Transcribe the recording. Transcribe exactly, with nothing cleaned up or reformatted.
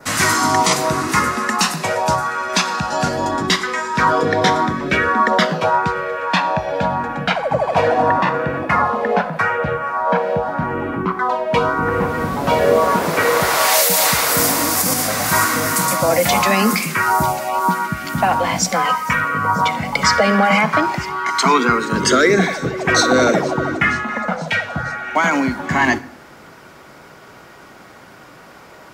Ordered your drink. About last night. Would you like to explain what happened? I told you I was going to tell you. It's, uh... Why don't we kind of